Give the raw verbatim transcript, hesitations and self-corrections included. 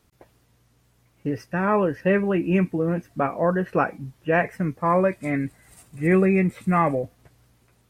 His style is heavily influenced by artists like Jackson Pollock and Julian Schnabel.